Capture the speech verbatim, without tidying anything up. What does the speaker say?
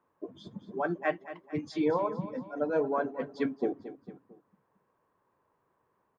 One at Incheon and another one at Jimpo.